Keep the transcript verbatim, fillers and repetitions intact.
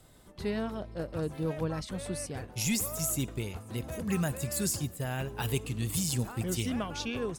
de relations sociales. Justice et paix, les problématiques sociétales avec une vision chrétienne. Mais aussi marcher